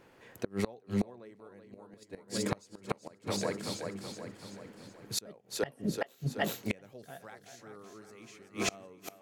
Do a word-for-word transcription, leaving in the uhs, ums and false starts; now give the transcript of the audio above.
The result, more labor and more mistakes. Customers don't like mistakes. Don't like, don't like, don't like, don't like. So, so, so, so, yeah, the whole fracturization of